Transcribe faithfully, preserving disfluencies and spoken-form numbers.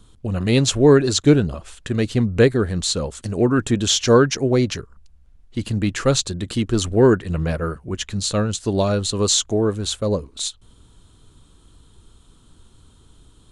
When a man's word is good enough to make him beggar himself in order to discharge a wager, he can be trusted to keep his word in a matter which concerns the lives of a score of his fellows.